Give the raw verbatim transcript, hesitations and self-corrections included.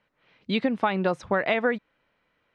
You can find us wherever